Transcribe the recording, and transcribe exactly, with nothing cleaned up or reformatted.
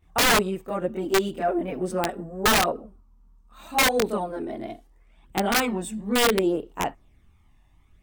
oh, you've got a big ego. And it was like, whoa, hold on a minute. And I was really at